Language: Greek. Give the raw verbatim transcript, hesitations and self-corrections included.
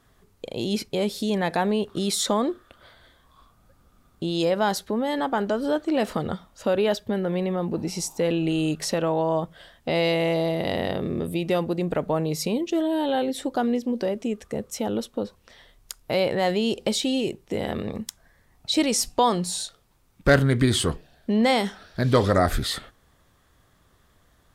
έχει να κάνει ίσον, η Εύα, ας πούμε, να απαντά του τα τηλέφωνα. Θωρεί, ας πούμε, το μήνυμα που της στέλνει, ξέρω εγώ, ε, βίντεο από την προπόνηση και λέει σου καμνείς μου το edit, έτσι, άλλος πώς. Ε, δηλαδή, έχει, ε, έχει response. Παίρνει πίσω. Ναι. Εν το γράφεις.